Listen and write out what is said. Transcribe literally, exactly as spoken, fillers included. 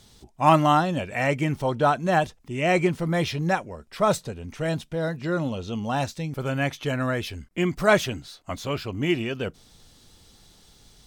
Online at ag info dot net, the Ag Information Network, trusted and transparent journalism lasting for the next generation. Impressions. On social media, they're